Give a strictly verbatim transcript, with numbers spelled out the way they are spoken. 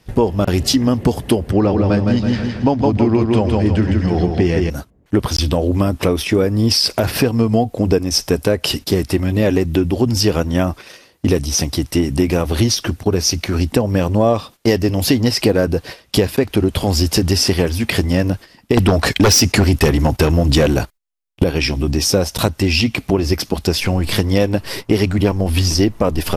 Port maritime important pour la Roumanie, membre de l'OTAN et de l'Union européenne. Le président roumain Klaus Iohannis a fermement condamné cette attaque qui a été menée à l'aide de drones iraniens. Il a dit s'inquiéter des graves risques pour la sécurité en mer Noire et a dénoncé une escalade qui affecte le transit des céréales ukrainiennes et donc la sécurité alimentaire mondiale. La région d'Odessa, stratégique pour les exportations ukrainiennes, est régulièrement visée par des frappes